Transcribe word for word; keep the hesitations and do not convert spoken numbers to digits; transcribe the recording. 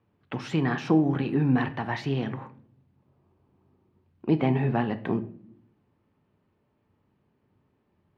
Tu sinä suuri ymmärtävä sielu. Miten hyvälle tuntuu?